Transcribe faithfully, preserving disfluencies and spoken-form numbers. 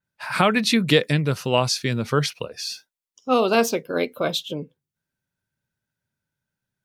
How did you get into philosophy in the first place? Oh, that's a great question.